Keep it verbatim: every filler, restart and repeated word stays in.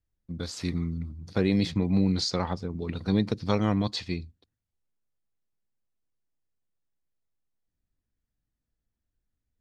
بس م- فريق مش مضمون الصراحة زي ما بقول لك. طب انت تتفرج على الماتش فين؟